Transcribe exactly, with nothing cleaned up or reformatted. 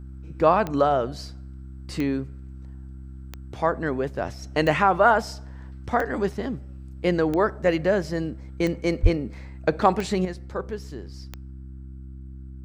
God loves to partner with us and to have us partner with him in the work that he does in, in, in, in accomplishing his purposes.